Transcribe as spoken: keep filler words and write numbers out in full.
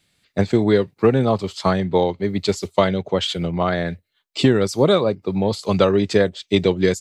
And Phil, we are running out of time, but maybe just a final question on my end. Curious, what are like the most underrated A W S